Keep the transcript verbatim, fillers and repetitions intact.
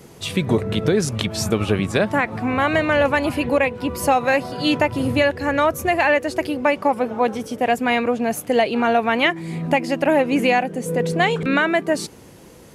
Figurki, to jest gips, dobrze widzę? Tak, mamy malowanie figurek gipsowych i takich wielkanocnych, ale też takich bajkowych, bo dzieci teraz mają różne style i malowania, także trochę wizji artystycznej. Mamy też